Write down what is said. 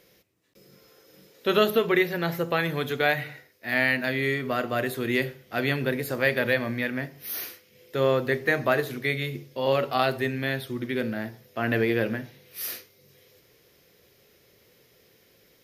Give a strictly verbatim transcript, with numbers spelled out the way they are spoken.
तो दोस्तों बढ़िया से नाश्ता पानी हो चुका है एंड अभी बाहर बारिश हो रही है। अभी हम घर की सफाई कर रहे हैं मम्मी और में, तो देखते हैं बारिश रुकेगी। और आज दिन में शूट भी करना है पांडे भाई के घर में।